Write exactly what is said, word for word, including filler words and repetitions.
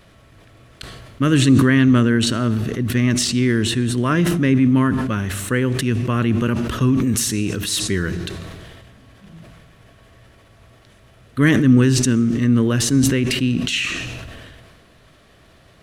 Mothers and grandmothers of advanced years whose life may be marked by frailty of body but a potency of spirit. Grant them wisdom in the lessons they teach.